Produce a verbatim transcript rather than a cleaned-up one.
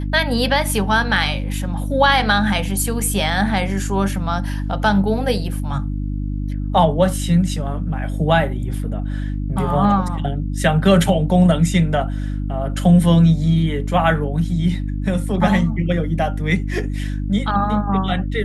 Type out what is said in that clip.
那你一般喜欢买什么户外吗？还是休闲？还是说什么呃办公的衣服吗？哦，我挺喜欢买户外的衣服的。你比方说哦，像像各种功能性的，呃，冲锋衣、抓绒衣、速干衣，哦我有一大堆。你你喜哦。欢这